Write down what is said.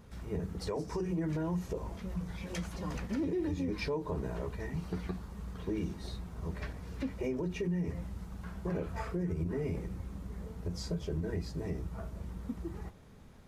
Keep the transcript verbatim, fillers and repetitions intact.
Yeah, don't put it in your mouth, though. No, please don't. Because you choke on that, okay? Please. Okay. Hey, what's your name? What a pretty name. That's such a nice name.